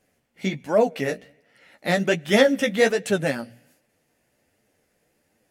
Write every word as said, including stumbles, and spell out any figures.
He broke it and began to give it to them.